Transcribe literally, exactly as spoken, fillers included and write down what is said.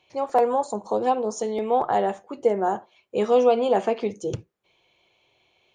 triomphalement son programme d'enseignement à la Kutayma et rejoignit la faculté.